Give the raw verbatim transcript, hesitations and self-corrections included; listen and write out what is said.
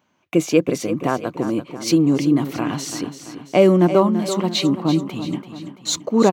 che si è presentata come signorina Frassi. È una donna sulla cinquantina, scura